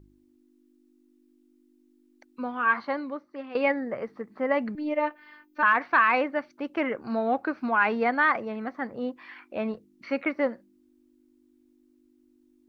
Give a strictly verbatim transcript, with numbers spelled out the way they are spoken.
ما هو عشان بُصّي هي ال السلسلة كبيرة، فعارفة عايزة أفتكر مواقف معيّنة، يعني مثلًا إيه، يعني فكرة إن